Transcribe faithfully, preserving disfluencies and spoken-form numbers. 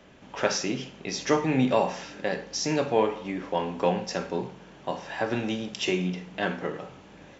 Cressie IS dropping Me off At Singapore Yu Huang Gong Temple of Heavenly Jade Emperor